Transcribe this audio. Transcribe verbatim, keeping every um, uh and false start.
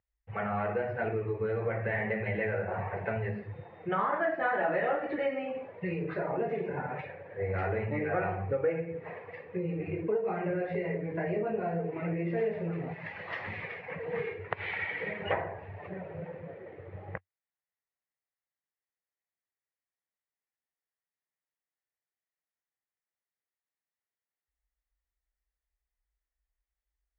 మన ఆర్గన్స్ నలుగురికి ఉపయోగపడతాయంటే మేలే కదా, అర్థం చేసుకో. నార్మల్ సార్ వేరే వాళ్ళకి చూడండి ఒకసారి ఆలోచించరా, ఆలోచించి ఇప్పుడు కాంట్రవర్సీ అయ్యేవాళ్ళు కాదు, మనం రీసెర్చ్ చేస్తున్నాం.